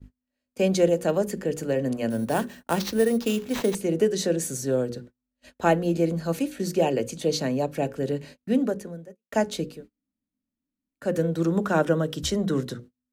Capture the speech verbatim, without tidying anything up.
Tencere tava tıkırtılarının yanında aşçıların keyifli sesleri de dışarı sızıyordu. Palmiyelerin hafif rüzgarla titreşen yaprakları gün batımında dikkat çekiyor. Kadın durumu kavramak için durdu.